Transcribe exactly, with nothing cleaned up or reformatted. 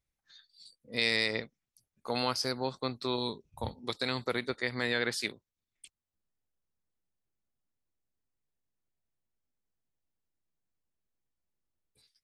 Eh, ¿Cómo haces vos con tu... con- vos tenés un perrito que es medio agresivo?